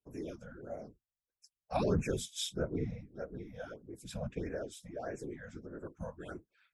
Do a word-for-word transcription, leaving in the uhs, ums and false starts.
the other uh, ologists that we that we uh, we facilitate as the eyes and ears of the river program.